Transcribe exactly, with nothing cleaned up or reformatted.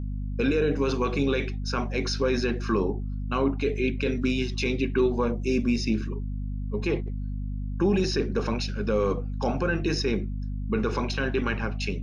Earlier it was working like some X Y Z flow. Now it can, it can be changed to A B C flow. Okay, tool is same, the function, the component is same, but the functionality might have changed.